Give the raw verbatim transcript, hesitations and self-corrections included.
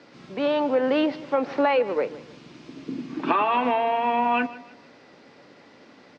being released from slavery. Come on.